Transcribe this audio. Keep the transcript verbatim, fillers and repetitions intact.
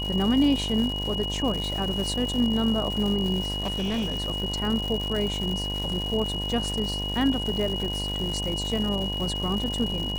The nomination or the choice out of a certain number of nominees of the members of the town corporations, of the courts of justice, and of the delegates to the States General was granted to him.